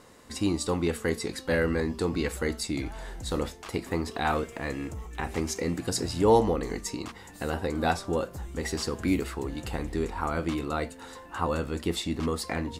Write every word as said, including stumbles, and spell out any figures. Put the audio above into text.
Teens, don't be afraid to experiment, don't be afraid to sort of take things out and add things in, because it's your morning routine, and I think that's what makes it so beautiful. You can do it however you like, however gives you the most energy.